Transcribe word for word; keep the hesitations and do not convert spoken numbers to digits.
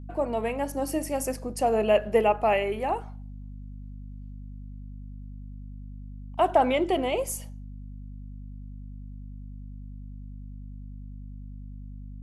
Cuando vengas, no sé si has escuchado de la, de la paella. Ah, ¿también tenéis?